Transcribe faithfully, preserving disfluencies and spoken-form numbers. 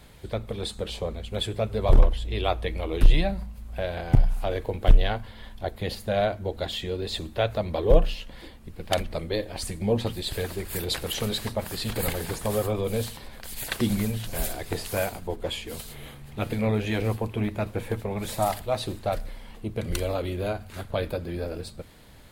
ciutat per les persones, una ciutat de valors, i la tecnologia eh, ha d'acompanyar aquesta vocació de ciutat amb valors, i per tant també estic molt satisfet de que les persones que participen en aquestes taules rodones tinguin eh, aquesta vocació. La tecnologia és una oportunitat per fer progressar la ciutat i per millorar la vida, la qualitat de vida de les persones.